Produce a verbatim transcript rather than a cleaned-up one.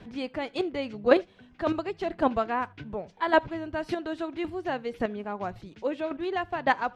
die kan inde goy kambaga cher kambaga. Bon, à la présentation d'aujourd'hui, vous avez Samira Wafi. Aujourd'hui, la Fada a